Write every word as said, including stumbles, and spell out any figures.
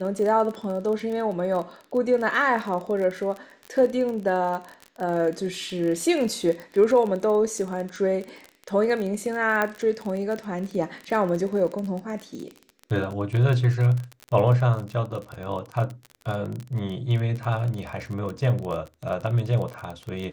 能结交的朋友都是因为我们有固定的爱好，或者说特定的呃就是兴趣，比如说我们都喜欢追同一个明星啊，追同一个团体啊，这样我们就会有共同话题。对的，我觉得其实网络上交的朋友他嗯、呃，你因为他你还是没有见过呃当面见过他，所以